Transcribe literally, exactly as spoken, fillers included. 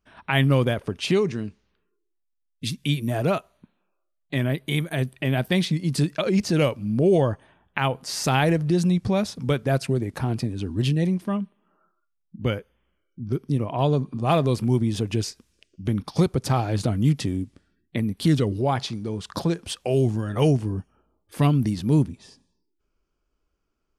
I know that for children, she's eating that up. And I and I think she eats it, eats it up more outside of Disney Plus, but that's where the content is originating from. But the, you know, all of a lot of those movies are just been clipatized on YouTube, and the kids are watching those clips over and over from these movies.